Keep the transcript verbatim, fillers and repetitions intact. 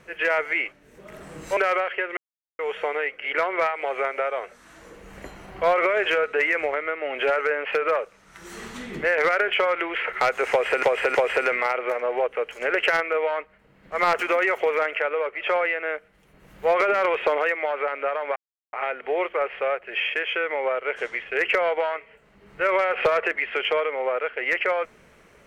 جوی اون در برخی از استان‌های گیلان و مازندران. کارگاه جاده‌ای مهم منجر به انسداد. محور چالوس، حد فاصله فاصله فاصله مرزن‌آباد تا تونل کندوان و محدوده‌های خوزنکله و پیچ آینه واقع در استان‌های مازندران و البرز از ساعت شش مورخ بیست و یک آبان تا ساعت بیست و چهار مورخ یک آبان